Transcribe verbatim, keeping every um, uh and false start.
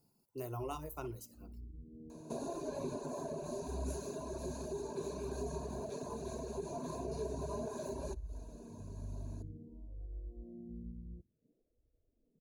ไหนลองเล่าให้ฟังหน่อยสิครับ